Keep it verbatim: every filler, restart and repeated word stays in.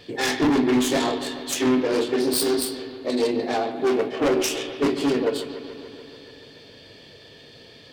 actively reached out to those businesses, and then uh, we've approached fifteen of those